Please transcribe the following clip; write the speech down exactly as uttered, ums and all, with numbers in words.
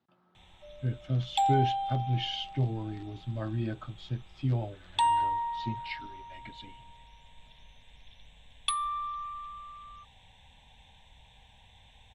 Her first, first published story was Maria Concepcion in the Century magazine.